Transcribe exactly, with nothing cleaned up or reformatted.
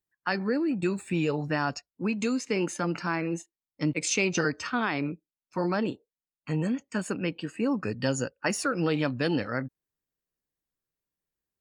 I really do feel that we do things sometimes and exchange our time for money. And then it doesn't make you feel good, does it? I certainly have been there. I've